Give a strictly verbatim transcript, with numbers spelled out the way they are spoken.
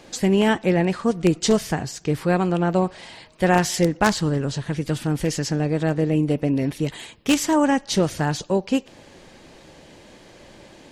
Tenía el anejo de Chozas, que fue abandonado tras el paso de los ejércitos franceses en la Guerra de la Independencia. ¿Qué es ahora Chozas o qué